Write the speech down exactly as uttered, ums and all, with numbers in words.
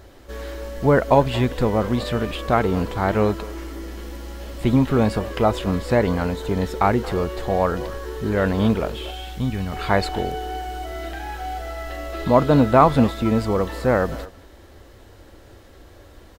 were object of a research study entitled "The Influence of Classroom Setting on a Student's Attitude Toward Learning English in Junior High School." More than a thousand students were observed